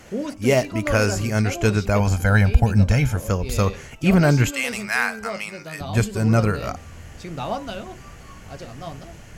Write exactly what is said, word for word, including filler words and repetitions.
yet because he understood that that was a very important day for Philip. So even understanding that, I mean, just another... Uh, 지금 나왔나요? 아직 안 나왔나?